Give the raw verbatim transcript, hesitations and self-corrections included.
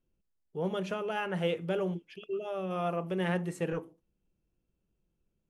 وهم ان شاء الله يعني هيقبلوا ان شاء الله، ربنا يهدي سركم.